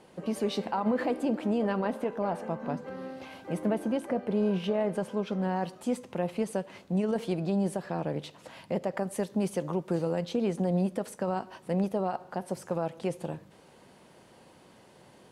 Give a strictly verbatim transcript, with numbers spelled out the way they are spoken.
описывающих, а мы хотим к ней на мастер-класс попасть. Из Новосибирска приезжает заслуженный артист, профессор Нилов Евгений Захарович. Это концертмейстер группы «Виолончели» знаменитого, знаменитого Кацовского оркестра.